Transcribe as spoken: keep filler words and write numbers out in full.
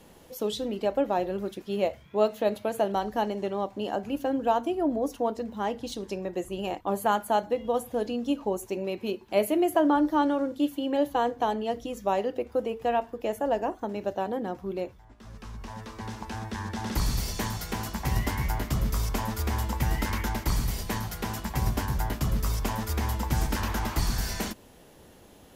Social media पर viral हो चुकी है। वर्क फ्रंट पर सलमान खान इन दिनों अपनी अगली फिल्म राधे के मोस्ट वांटेड भाई की शूटिंग में बिजी हैं और साथ साथ बिग बॉस थर्टीन की होस्टिंग में भी। ऐसे में सलमान खान और उनकी फीमेल फैन तानिया की इस वायरल पिक को देखकर आपको कैसा लगा, हमें बताना ना भूलें।